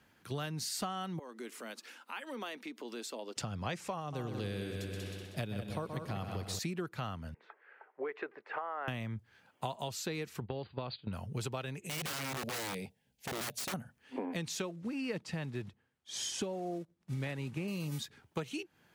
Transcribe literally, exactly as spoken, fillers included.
Glenn Sonmore, good friends. I remind people this all the time. My father lived at an apartment complex, Cedar Commons, which at the time, I'll, I'll say it for both of us to know, was about an eight hour away from that center. And so we attended so many games, but he